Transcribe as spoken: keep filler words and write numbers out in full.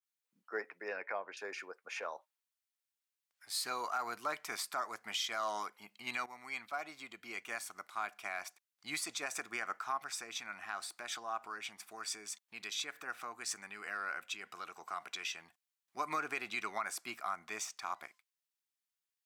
great to be in a conversation with Michelle. So I would like to start with Michelle. You know, when we invited you to be a guest on the podcast, you suggested we have a conversation on how Special Operations Forces need to shift their focus in the new era of geopolitical competition. What motivated you to want to speak on this topic?